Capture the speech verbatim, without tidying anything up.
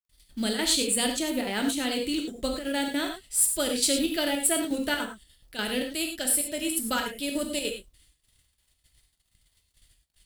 मला शेजारच्या व्यायामशाळेतील उपकरणांना स्पर्शही करायचा नव्हता, कारण ते कसे तरीच बारके होते.